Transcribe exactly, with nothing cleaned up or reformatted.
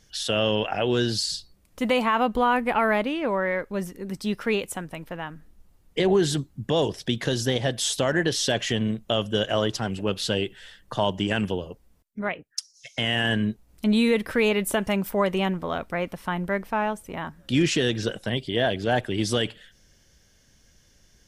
So I was... Did they have a blog already, or was do you create something for them? It was both, because they had started a section of the L A Times website called The Envelope. Right. And... And you had created something for The Envelope, right? The Feinberg Files? Yeah. You should... Exa- thank you. Yeah, exactly. He's like...